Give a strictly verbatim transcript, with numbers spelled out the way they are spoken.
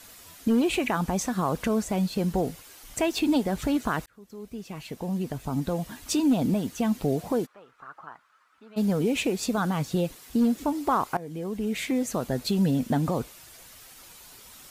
纽约市长白思豪周三宣布，灾区内的非法出租地下室公寓的房东今年内将不会被罚款，因为纽约市希望那些因风暴而流离失所的居民能够